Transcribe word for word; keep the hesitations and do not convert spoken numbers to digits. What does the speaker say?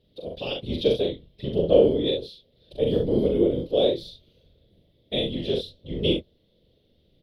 He's just a, people know who he is, and you're moving to a new place, and you just, you need